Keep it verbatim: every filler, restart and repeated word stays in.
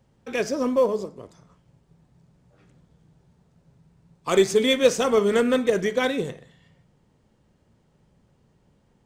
कैसे संभव हो सकता था? और इसलिए वे सब अभिनंदन के अधिकारी हैं।